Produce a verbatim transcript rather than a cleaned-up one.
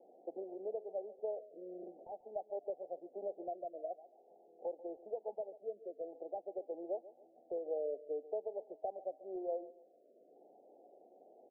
Lo primero que me ha dicho, mmm, haz unas fotos a esas oficinas y mándamelas, porque sigo compareciente con el percance que he tenido, pero que todos los que estamos aquí hoy